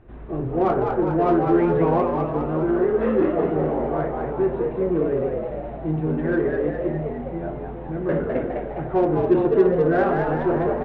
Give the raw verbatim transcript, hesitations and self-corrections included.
of water. The water drains off into another area. Right. If it's accumulating into an area, it can, yeah. Remember, I called this disappearing ground. That's what happens.